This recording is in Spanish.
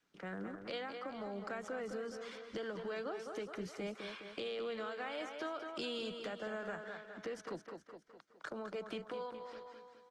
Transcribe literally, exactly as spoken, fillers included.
¿no? Era como un caso de esos de los juegos, de que usted, eh, bueno, haga esto y ta, ta, ta, ta. Entonces, como que tipo...